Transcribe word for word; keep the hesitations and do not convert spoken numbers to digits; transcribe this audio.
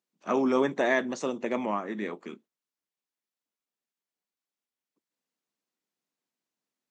أو لو أنت قاعد مثلًا تجمُّع عائلي أو كده.